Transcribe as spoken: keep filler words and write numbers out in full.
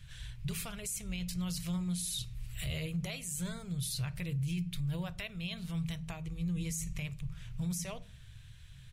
do fornecimento. Nós vamos, é, em dez anos, acredito, né, ou até menos, vamos tentar diminuir esse tempo. Vamos ser